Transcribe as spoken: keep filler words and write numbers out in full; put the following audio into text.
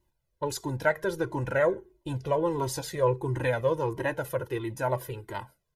Els contractes de conreu inclouen la cessió al conreador del dret a fertilitzar la finca.